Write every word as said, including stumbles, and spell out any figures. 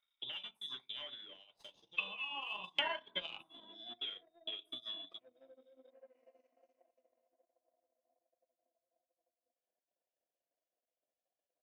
我妈自己很爱鱼啊，小时候。哦，还有一个。鱼对对自己。